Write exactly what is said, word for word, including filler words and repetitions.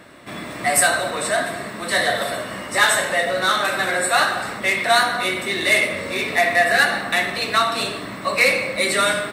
ऐसा आपको क्वेश्चन पूछा जाता है, जा सकता है। तो नाम रखना बेटा उसका टेट्राएथिलेट, it act as a anti knocking okay agent.